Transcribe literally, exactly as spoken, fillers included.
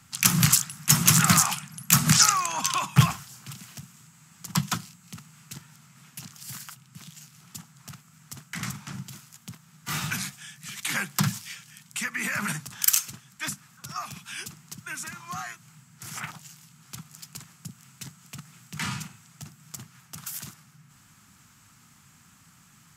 Can't, can't be happening. This, oh, this ain't right.